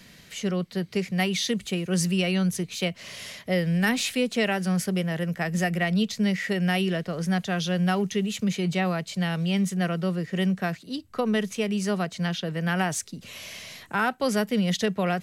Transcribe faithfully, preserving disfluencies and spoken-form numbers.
Wśród tych najszybciej rozwijających się na świecie radzą sobie na rynkach zagranicznych. Na ile to oznacza, że nauczyliśmy się działać na międzynarodowych rynkach i komercjalizować nasze wynalazki. A poza tym jeszcze Polacy